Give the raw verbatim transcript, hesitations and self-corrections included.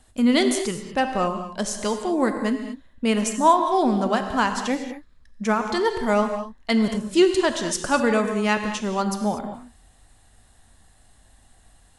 In an instant, Beppo, a skillful workman, made a small hole in the wet plaster, dropped in the pearl, and with a few touches covered over the aperture once more.